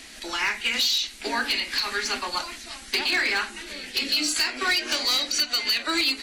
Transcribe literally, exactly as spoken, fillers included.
blackish fork and it covers up a lot big area. If you separate the lobes of the liver, you